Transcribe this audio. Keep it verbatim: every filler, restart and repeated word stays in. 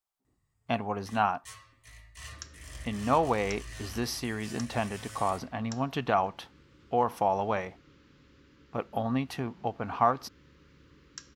and what is not. In no way is this series intended to cause anyone to doubt or fall away, but only to open hearts